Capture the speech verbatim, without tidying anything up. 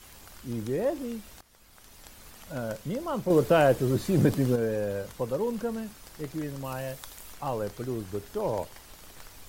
і Венедій. Нейман повертається з усіма тими подарунками, які він має, але плюс до цього